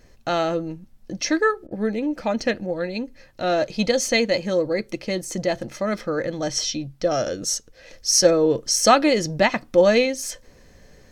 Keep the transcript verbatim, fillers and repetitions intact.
Um, trigger warning, content warning. Uh, he does say that he'll rape the kids to death in front of her unless she does. So, Saga is back, boys!